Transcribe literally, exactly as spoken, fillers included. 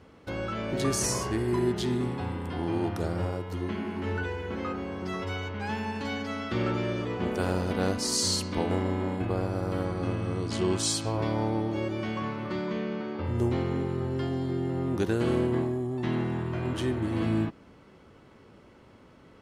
de sede o gado, dar às pombas o sol num grão de milho.